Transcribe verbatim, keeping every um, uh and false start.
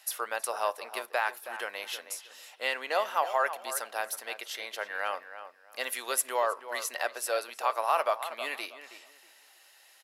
for mental health and give back through donations. And we know how hard it can be sometimes to make a change on your own. And if you listen to our recent episodes, we talk a lot about community.